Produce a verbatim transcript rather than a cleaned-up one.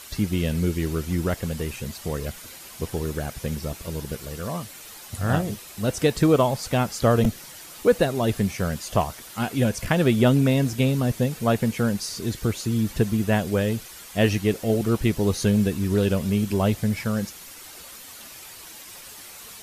T V and movie review recommendations for you before we wrap things up a little bit later on. All right. Uh, let's get to it all, Scott, starting with that life insurance talk. Uh, you know, it's kind of a young man's game, I think. Life insurance is perceived to be that way. As you get older, people assume that you really don't need life insurance.